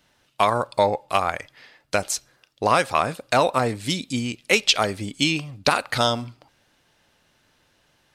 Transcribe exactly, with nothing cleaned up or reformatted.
R O I. That's Livehive, L I V E H I V E dot com